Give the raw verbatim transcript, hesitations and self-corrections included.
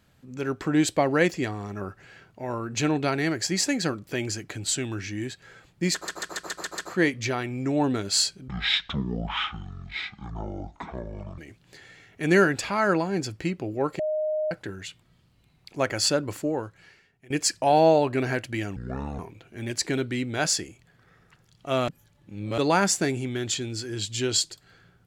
that are produced by Raytheon or, or General Dynamics. These things aren't things that consumers use. These create ginormous distortions in our economy. And there are entire lines of people working in sectors, like I said before, and it's all going to have to be unwound, and it's going to be messy. Uh, the last thing he mentions is just